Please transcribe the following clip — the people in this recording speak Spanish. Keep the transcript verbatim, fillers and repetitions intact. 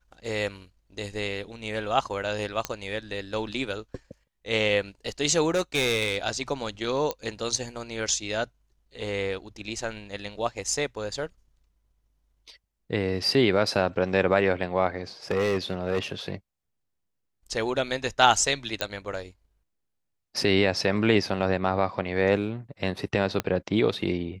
em, desde un nivel bajo, ¿verdad? Desde el bajo nivel del low level. Em, estoy seguro que así como yo, entonces en la universidad eh, utilizan el lenguaje C, ¿puede ser? Eh, sí, vas a aprender varios lenguajes. C es uno de ellos, sí. Seguramente está Assembly también por ahí. Sí, Assembly son los de más bajo nivel en sistemas operativos y